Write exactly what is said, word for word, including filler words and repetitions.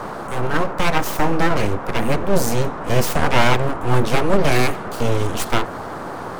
é uma alteração da lei para reduzir esse horário onde a mulher que está